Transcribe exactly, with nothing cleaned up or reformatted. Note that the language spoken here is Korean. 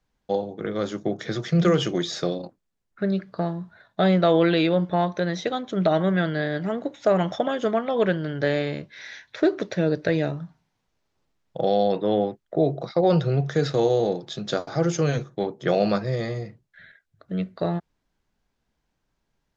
어, 그래가지고 계속 힘들어지고 있어. 그니까. 아니, 나 원래 이번 방학 때는 시간 좀 남으면은 한국사랑 커말 좀 하려고 그랬는데, 토익부터 해야겠다, 야. 어, 너 꼭 학원 등록해서 진짜 하루 종일 그거 영어만 해. 그니까.